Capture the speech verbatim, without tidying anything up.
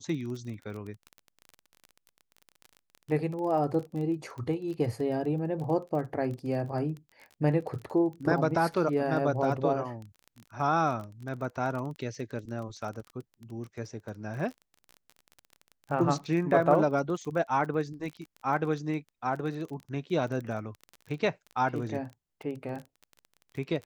उसे यूज़ नहीं करोगे। लेकिन वो आदत मेरी छूटेगी कैसे यार? ये मैंने बहुत बार ट्राई किया है भाई। मैंने खुद को मैं बता प्रॉमिस तो रहा किया मैं है बता बहुत तो रहा बार। हूँ। हाँ, मैं बता रहा हूँ कैसे करना है, उस आदत को दूर कैसे करना है। हाँ तुम हाँ, स्क्रीन टाइमर बताओ। लगा दो, सुबह आठ बजने की आठ बजने आठ बजे उठने की आदत डालो। ठीक है, आठ ठीक बजे है, ठीक है। ठीक है।